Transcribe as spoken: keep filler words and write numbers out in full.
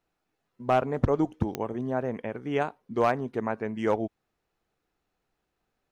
Barne produktu gordinaren erdia dohainik ematen diogu.